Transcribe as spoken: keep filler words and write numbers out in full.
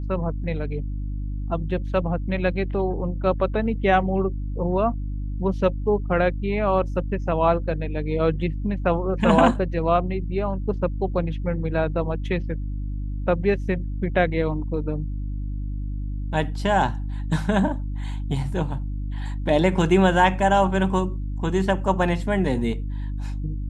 सब हंसने लगे। अब जब सब हंसने लगे तो उनका पता नहीं क्या मूड हुआ, वो सबको खड़ा किए और सबसे सवाल करने लगे, और जिसने सव, सवाल का जवाब नहीं दिया उनको सबको पनिशमेंट मिला एकदम अच्छे से, तबीयत से पिटा गया उनको एकदम। अच्छा। ये तो पहले खुद ही मजाक करा और फिर खुद खुद ही सबको पनिशमेंट दे दी।